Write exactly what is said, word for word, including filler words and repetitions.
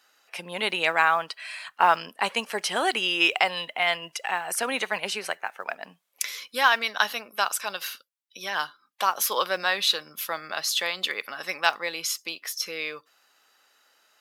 community around, um, I think, fertility and, and uh, so many different issues like that for women. Yeah, I mean, I think that's kind of, yeah, that sort of emotion from a stranger even, I think that really speaks to